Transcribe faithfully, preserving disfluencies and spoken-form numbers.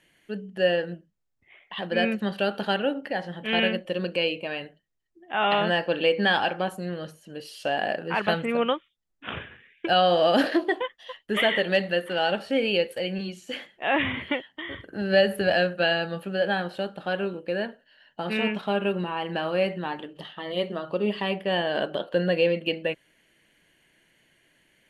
المفروض آه، بدأت امم. في مشروع التخرج عشان هتخرج امم. الترم الجاي كمان. اه. احنا كليتنا أربع سنين ونص، مش آه، مش اربع سنين خمسة. ونص. اه. تسع ترمات بس، معرفش ليه، متسألنيش. بس بقى فالمفروض بدأنا على مشروع التخرج وكده. فمشروع امم. التخرج مع المواد مع الامتحانات مع كل حاجة ضغطنا جامد جدا.